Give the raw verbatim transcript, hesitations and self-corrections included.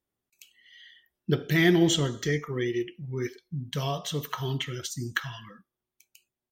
The panels are decorated with dots of contrasting color.